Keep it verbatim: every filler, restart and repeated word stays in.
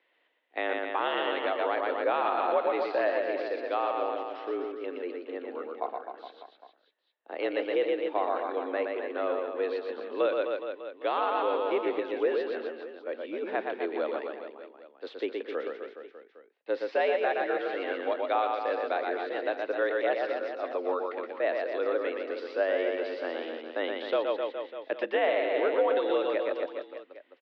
And finally got right with God. What did he say? He said, God wants truth in the inward parts. Uh, in the hidden part, will make him know wisdom. Look, God will give you his wisdom, but you have to be willing to speak the truth. To say about your sin what God says about your sin. That's the very essence of the word confess. It literally means to say the same thing. So, uh, today, we're going to look at